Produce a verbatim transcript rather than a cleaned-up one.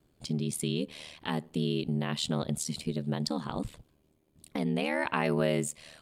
D C at the National Institute of Mental Health. And there I was